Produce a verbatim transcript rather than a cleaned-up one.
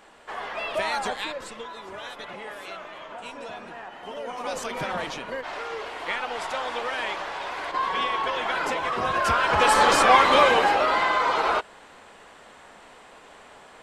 Fans are absolutely rabid here in England for the World Wrestling Federation. Animal still in the ring. B A Billy Gunn taking a lot of time, but this is a smart move.